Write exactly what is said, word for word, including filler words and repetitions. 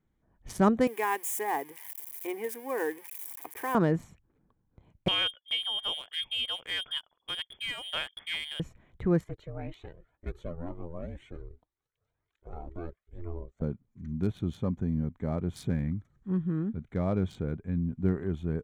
something God said in His Word, a promise, to a situation. It's a revelation. Uh, that, you know, that this is something that God is saying, mm-hmm. that God has said, and there is a,